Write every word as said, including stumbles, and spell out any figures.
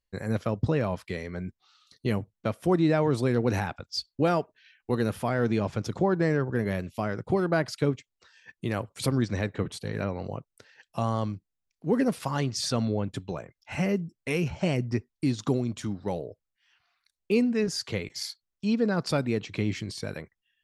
an N F L playoff game. And, you know, about forty-eight hours later, what happens? Well, we're going to fire the offensive coordinator. We're going to go ahead and fire the quarterback's coach. You know, for some reason, the head coach stayed. I don't know what. Um, we're going to find someone to blame. Head, a head is going to roll. In this case, even outside the education setting,